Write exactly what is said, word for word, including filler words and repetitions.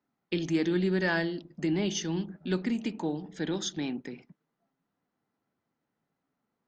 El diario liberal "The Nation" lo criticó ferozmente.